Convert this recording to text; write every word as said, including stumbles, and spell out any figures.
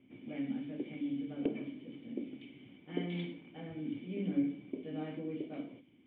when I first came into development assistance. And um, you know that I've always felt